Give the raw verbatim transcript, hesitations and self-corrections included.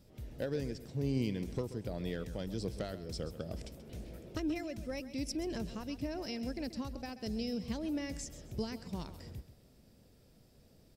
Everything is clean and perfect on the airplane, just a fabulous aircraft. I'm here with Greg Dutzman of Hobbico, and we're going to talk about the new Helimax Black Hawk.